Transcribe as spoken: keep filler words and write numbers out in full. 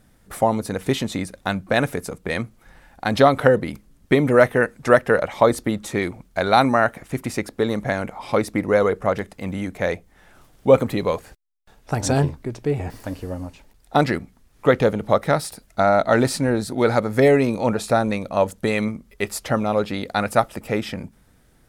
performance and efficiencies and benefits of B I M. And John Kirby, B I M Director, Director at High Speed two, a landmark fifty-six billion pounds high-speed railway project in the U K. Welcome to you both. Thanks, Thank Anne. Good to be here. Thank you very much. Andrew, great to have you in the podcast. Uh, our listeners will have a varying understanding of B I M, its terminology and its application.